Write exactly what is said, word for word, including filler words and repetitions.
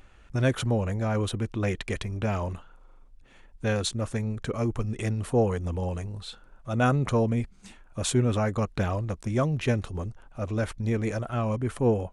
The next morning I was a bit late getting down. There's nothing to open the inn for in the mornings. A man told me, as soon as I got down, that the young gentleman had left nearly an hour before.